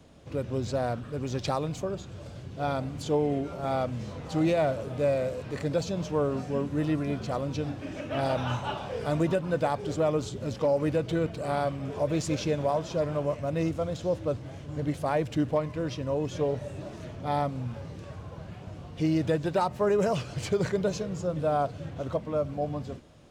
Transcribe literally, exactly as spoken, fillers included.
It was um, it was a challenge for us. Um, so um, so yeah, the the conditions were, were really really challenging, um, and we didn't adapt as well as, as Galway did to it. Um, obviously Shane Walsh, I don't know what many he finished with, but maybe five two pointers, you know. So um, he did adapt very well to the conditions, and uh, had a couple of moments of